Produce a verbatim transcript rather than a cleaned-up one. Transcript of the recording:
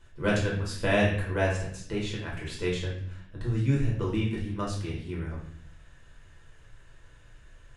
The regiment was fed and caressed at station after station until the youth had believed that he must be a hero.